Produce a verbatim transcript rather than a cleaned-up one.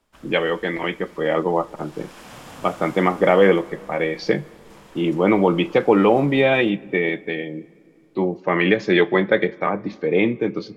ya veo que no y que fue algo bastante, bastante más grave de lo que parece. Y bueno, volviste a Colombia y te, te- tu familia se dio cuenta que estabas diferente, entonces